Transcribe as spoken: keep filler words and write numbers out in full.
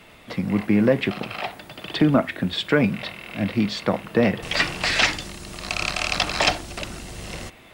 would be illegible. Too much constraint and he'd stop dead.